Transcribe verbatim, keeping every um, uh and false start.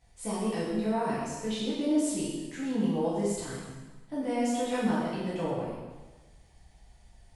Sally opened her eyes, for she had been asleep, dreaming all this time, and there stood her mother in the doorway.